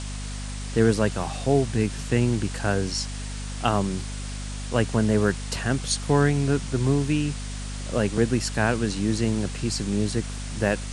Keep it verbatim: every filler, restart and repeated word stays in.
there was like a whole big thing because, um, like when they were temp scoring the, the movie, like Ridley Scott was using a piece of music that